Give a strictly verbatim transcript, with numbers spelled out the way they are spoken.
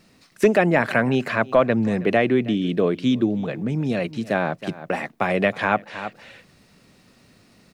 ซึ่งการหย่าครั้งนี้ครับก็ดำเนินไปได้ด้วยดีโดยที่ดูเหมือนไม่มีอะไรที่จะผิดแปลกไปนะครับ